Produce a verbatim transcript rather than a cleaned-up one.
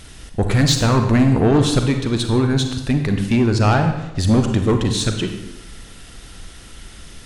Or canst thou bring all subject of his holiness to think and feel as I, his most devoted subject?